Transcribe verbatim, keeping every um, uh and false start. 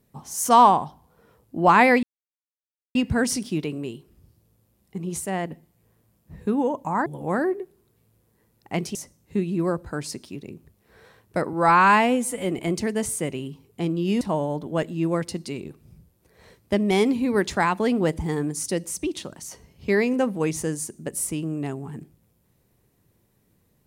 Saul, why are you persecuting me? And he said, who are you, Lord? And he said, who you are persecuting. But rise and enter the city, and you told what you are to do. The men who were traveling with him stood speechless, hearing the voices but seeing no one.